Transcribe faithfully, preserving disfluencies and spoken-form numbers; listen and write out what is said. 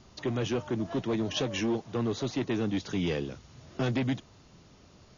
majeur que nous côtoyons chaque jour dans nos sociétés industrielles. Un début de